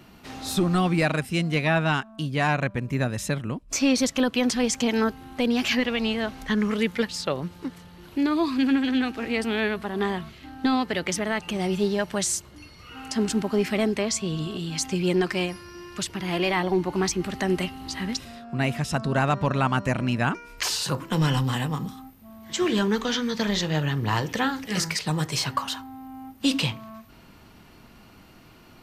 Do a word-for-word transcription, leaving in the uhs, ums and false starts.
Su novia recién llegada y ya arrepentida de serlo. Sí, sí, es que lo pienso y es que no tenía que haber venido. Tan horrible eso. No, no, no, no, no, por Dios, no, no, no, para nada. No, pero que es verdad que David y yo, pues, somos un poco diferentes y, y estoy viendo que, pues, para él era algo un poco más importante, ¿sabes? Una hija saturada por la maternidad. Soc una mala mare, mamà. Júlia, una cosa no té res a veure amb l'altra. És que és la mateixa cosa. I què?